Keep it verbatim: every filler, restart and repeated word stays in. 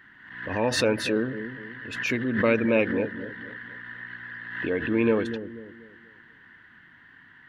The Hall sensor is triggered by the magnet. The Arduino is